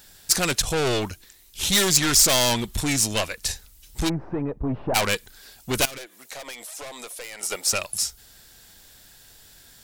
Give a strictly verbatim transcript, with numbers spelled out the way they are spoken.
It's kind of told, here's your song, please love it. Please sing it, please shout it, without it coming from the fans themselves.